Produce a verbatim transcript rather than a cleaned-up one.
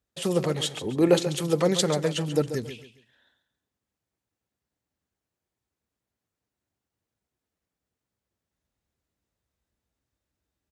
شوف ذا بانشر وبيقول له عشان تشوف ذا بانشر محتاج تشوف دار ديفل.